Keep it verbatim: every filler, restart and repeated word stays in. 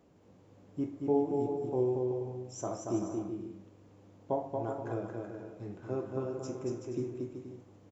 Hippo, hippo, satay, pork knuckle, and herbal chicken feet.